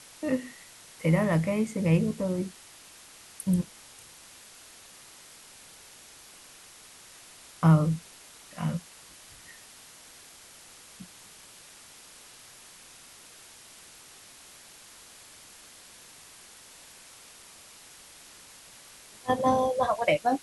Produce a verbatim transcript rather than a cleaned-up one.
Thì đó là cái suy nghĩ của tôi. Ừ. Ờ. Ờ. Nó, nó, nó không có đẹp á.